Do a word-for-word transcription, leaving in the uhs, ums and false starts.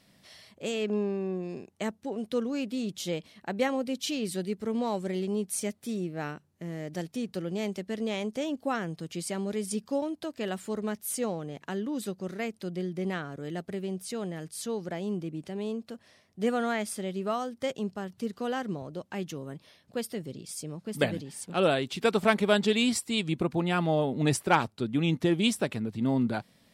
E, e appunto lui dice: abbiamo deciso di promuovere l'iniziativa eh, dal titolo Niente per niente in quanto ci siamo resi conto che la formazione all'uso corretto del denaro e la prevenzione al sovraindebitamento devono essere rivolte in particolar modo ai giovani. Questo è verissimo, questo Bene. è verissimo. Allora, hai citato Franco Evangelisti, vi proponiamo un estratto di un'intervista che è andata in onda